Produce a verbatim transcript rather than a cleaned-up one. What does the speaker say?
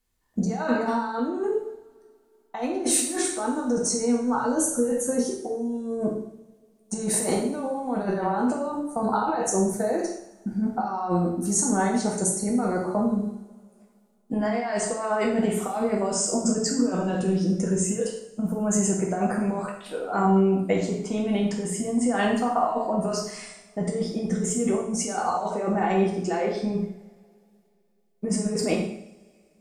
Ja, wir haben eigentlich viele spannende Themen. Alles dreht sich um die Veränderung oder der Wandel vom Arbeitsumfeld. Mhm. Ähm, wie sind wir eigentlich auf das Thema gekommen? Naja, es war immer die Frage, was unsere Zuhörer natürlich interessiert und wo man sich so Gedanken macht, ähm, welche Themen interessieren sie einfach auch und was natürlich interessiert uns ja auch. Wir haben ja eigentlich die gleichen, wie soll ich sagen,